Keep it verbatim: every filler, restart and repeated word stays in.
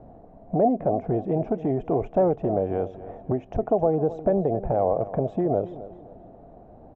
Many countries introduced austerity measures which took away the spending power of consumers.